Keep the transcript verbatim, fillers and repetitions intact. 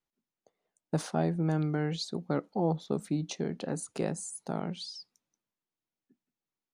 The five members were also featured as guest stars.